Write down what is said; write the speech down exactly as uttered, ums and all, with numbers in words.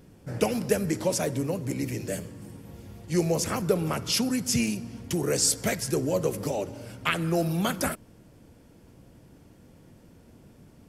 dump them because I do not believe in them. You must have the maturity to respect the word of God, and no matter